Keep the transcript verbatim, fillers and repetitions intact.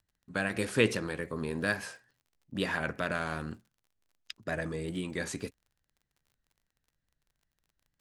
¿Para qué fecha me recomiendas viajar para, para Medellín? Que así que